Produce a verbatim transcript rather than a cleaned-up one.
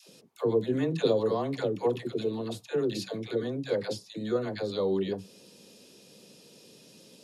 Probabilmente lavorò anche al portico del monastero di San Clemente a Castiglione a Casauria.